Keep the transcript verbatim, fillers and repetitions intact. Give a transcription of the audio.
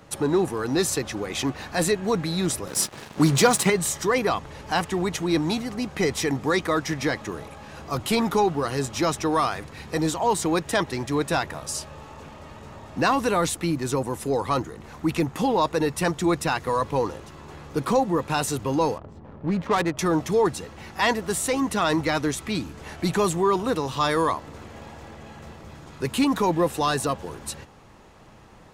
maneuver in this situation, as it would be useless. We just head straight up, after which we immediately pitch and break our trajectory. A king cobra has just arrived and is also attempting to attack us. Now that our speed is over four hundred, we can pull up and attempt to attack our opponent. The cobra passes below us. We try to turn towards it and at the same time gather speed because we're a little higher up. The king cobra flies upwards.